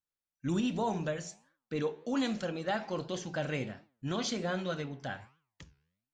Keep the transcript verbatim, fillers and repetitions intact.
Louis Bombers, pero una enfermedad cortó su carrera, no llegando a debutar.